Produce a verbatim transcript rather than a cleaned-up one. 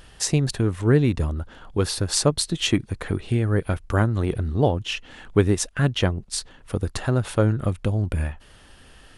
seems to have really done was to substitute the coherer of Branly and Lodge with its adjuncts for the telephone of Dolbear.